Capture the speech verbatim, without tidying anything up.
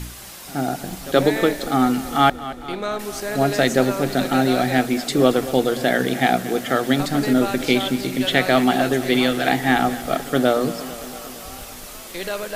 uh, double-clicked on audio. Once I double-clicked on audio, I have these two other folders I already have, which are ringtones and notifications. You can check out my other video that I have uh, for those.